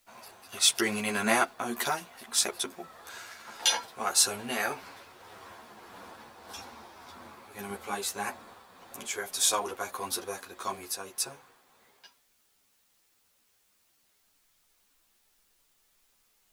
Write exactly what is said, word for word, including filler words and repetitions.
They're stringing in and out, okay, acceptable. Right, so now we're going to replace that, which we have to solder back onto the back of the commutator.